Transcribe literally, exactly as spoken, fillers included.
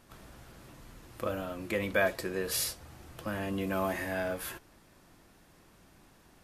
But um, getting back to this plan, you know, I have